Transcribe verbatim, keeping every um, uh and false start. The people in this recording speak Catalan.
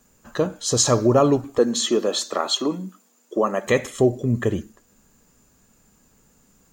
Dinamarca s'assegurà l'obtenció de Stralsund quan aquest fou conquerit.